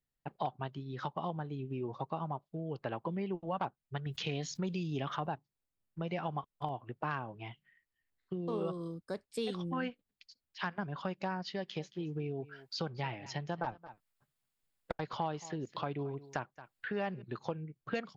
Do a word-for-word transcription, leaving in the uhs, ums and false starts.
แบบออกมาดีเขาก็เอามารีวิวเขาก็เอามาพูดแต่เราก็ไม่รู้ว่าแบบมันมีเคสไม่ดีแล้วเขาแบบไม่ได้เอามาออกหรือเปล่าไงคือเออก็จริงไม่ค่อยฉันอะไม่ค่อยกล้าเชื่อเคสรีวิวส่วนใหญ่อะฉันจะแบบไปคอยสืบคอยดูจากเพื่อนหรือคนเพื่อนของ